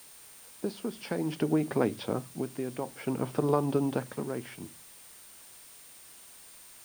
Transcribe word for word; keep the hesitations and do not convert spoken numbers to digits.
This was changed a week later with the adoption of the London Declaration.